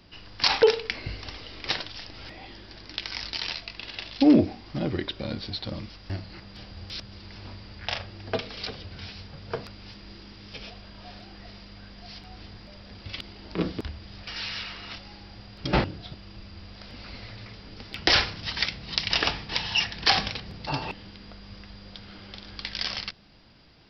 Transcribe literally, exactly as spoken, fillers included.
Ooh, overexposed this time.